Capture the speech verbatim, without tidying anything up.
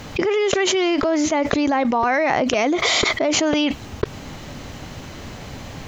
You could just actually go to that three line bar again. Actually,